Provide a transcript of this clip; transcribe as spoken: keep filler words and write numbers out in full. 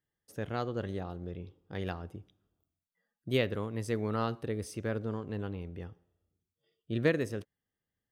sterrato tra gli alberi, ai lati. Dietro ne seguono altre che si perdono nella nebbia. Il verde si